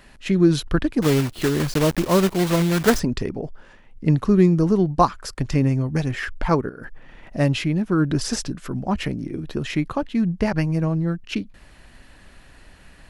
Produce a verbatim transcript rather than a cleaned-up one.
She was particularly curious about the articles on your dressing table, including the little box containing a reddish powder, and she never desisted from watching you till she caught you dabbing it on your cheek.